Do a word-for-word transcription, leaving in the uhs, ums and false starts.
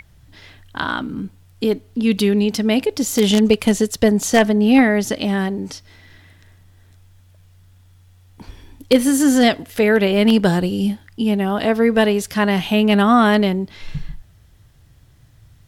um, it you do need to make a decision because it's been seven years and this isn't fair to anybody. You know, everybody's kind of hanging on, and